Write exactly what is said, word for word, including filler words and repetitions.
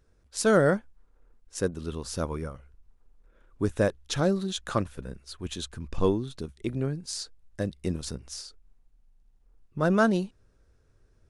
"Sir," said the little Savoyard, with that childish confidence which is composed of ignorance and innocence, "my money."